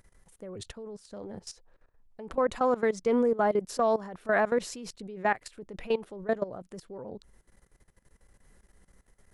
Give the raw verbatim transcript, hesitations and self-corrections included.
There was total stillness, and poor Tulliver's dimly lighted soul had forever ceased to be vexed with the painful riddle of this world.